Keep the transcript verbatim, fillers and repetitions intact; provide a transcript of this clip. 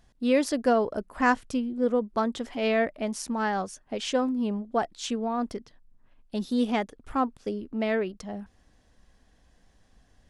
Years ago, a crafty little bunch of hair and smiles had shown him what she wanted, and he had promptly married her.